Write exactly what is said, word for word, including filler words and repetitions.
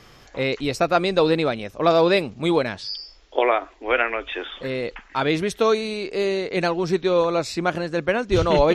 Eh, y está también Dauden Ibáñez. Hola, Dauden, muy buenas. Hola, buenas noches. Eh, ¿Habéis visto hoy eh, en algún sitio las imágenes del penalti o no?